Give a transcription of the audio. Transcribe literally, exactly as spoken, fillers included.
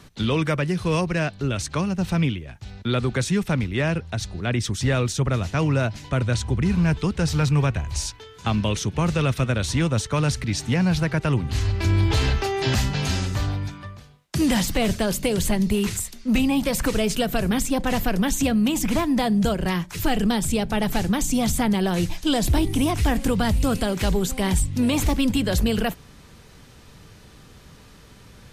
L'Olga Vallejo obre l'Escola de Família. L'educació familiar, escolar i social sobre la taula per descobrir-ne totes les novetats. Amb el suport de la Federació d'Escoles Cristianes de Catalunya. Desperta els teus sentits. Vine i descobreix la farmàcia parafarmàcia més gran d'Andorra. Farmàcia parafarmàcia Sant Eloi. L'espai creat per trobar tot el que busques. Més de vint-i-dos mil ref...